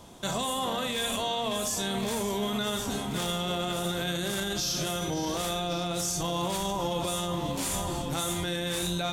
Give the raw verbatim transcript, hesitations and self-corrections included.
های آسمونم من عشقم و اصحابم همه